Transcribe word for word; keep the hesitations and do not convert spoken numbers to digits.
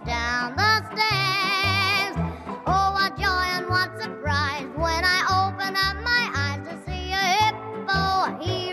down the stairs. Oh, what joy and what surprise when I open up my eyes to see a hippo. He